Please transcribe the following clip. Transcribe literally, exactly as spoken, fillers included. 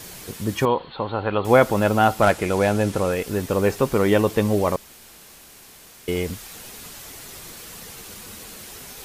De hecho, o sea, se los voy a poner nada más para que lo vean dentro de, dentro de esto, pero ya lo tengo guardado. Eh,